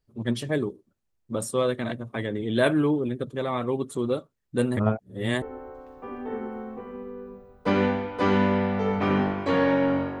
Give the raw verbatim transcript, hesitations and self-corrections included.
ما كانش حلو. بس هو ده كان اخر حاجه ليه. اللي قبله اللي انت بتتكلم عن روبوتس وده، ده النهايه.